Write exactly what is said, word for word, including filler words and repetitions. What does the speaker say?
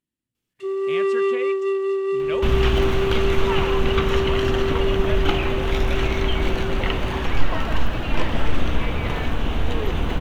Answer, Kate? Nope.